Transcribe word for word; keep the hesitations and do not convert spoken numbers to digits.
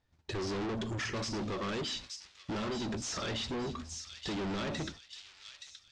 Der somit umschlossene Bereich nahm die Bezeichnung der United